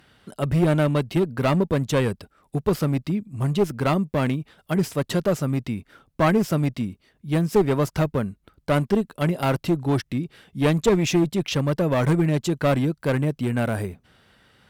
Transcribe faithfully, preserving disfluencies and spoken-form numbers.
अभियानामध्ये ग्रामपंचायत, उपसमिती म्हणजेच ग्राम पाणी आणि स्वच्छता समिती, पाणी समिती यांचे व्यवस्थापन, तांत्रिक आणि आर्थिक गोष्टी यांच्याविषयीची क्षमता वाढविण्याचे कार्य करण्यात येणार आहे.